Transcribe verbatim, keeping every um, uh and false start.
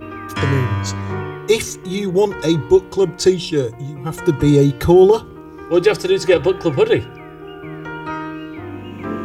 If you want a book club t-shirt, you have to be a caller. What do you have to do to get a book club hoodie?